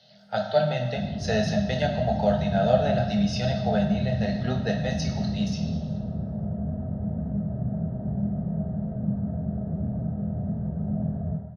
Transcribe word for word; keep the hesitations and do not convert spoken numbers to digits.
Actualmente se desempeña como coordinador de las divisiones juveniles del Club Defensa y Justicia.